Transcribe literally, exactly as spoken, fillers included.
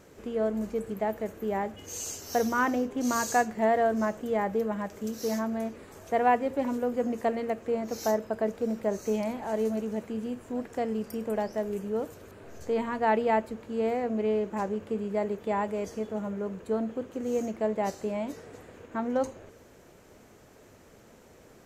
थी और मुझे विदा करती आज, पर माँ नहीं थी। माँ का घर और माँ की यादें वहाँ थी। तो यहाँ मैं दरवाजे पे हम लोग जब निकलने लगते हैं तो पैर पकड़ के निकलते हैं। और ये मेरी भतीजी शूट कर ली थी थोड़ा सा वीडियो। तो यहाँ गाड़ी आ चुकी है, मेरे भाभी के जीजा लेके आ गए थे, तो हम लोग जौनपुर के लिए निकल जाते हैं। हम लोग